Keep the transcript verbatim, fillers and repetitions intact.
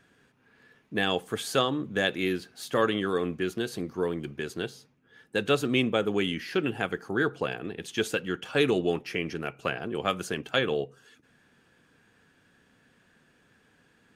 Now, for some, that is starting your own business and growing the business. That doesn't mean, by the way, you shouldn't have a career plan. It's just that your title won't change in that plan. You'll have the same title.